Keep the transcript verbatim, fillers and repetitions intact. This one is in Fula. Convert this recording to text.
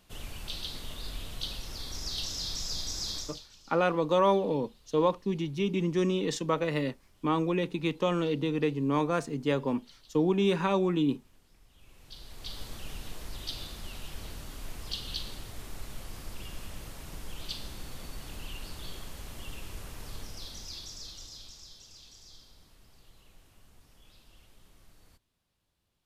alarba garowo o so waktuji jeeɗiɗi joni e subaka he ma ngule kiki tolno e degré ji nogas e jeegom so wuli ha wuli